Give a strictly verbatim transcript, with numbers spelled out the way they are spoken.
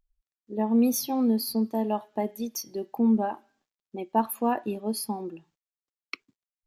Leurs missions ne sont alors pas dites de combat, mais parfois y ressemblent.